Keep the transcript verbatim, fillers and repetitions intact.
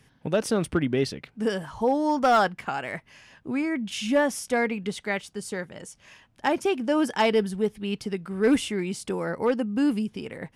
Well, that sounds pretty basic. Hold on, Connor. We're just starting to scratch the surface. I take those items with me to the grocery store or the movie theater.